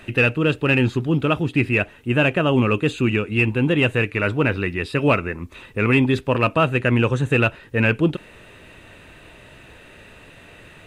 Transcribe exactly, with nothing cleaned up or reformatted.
Literatura es poner en su punto la justicia y dar a cada uno lo que es suyo y entender y hacer que las buenas leyes se guarden. El brindis por la paz de Camilo José Cela en el punto...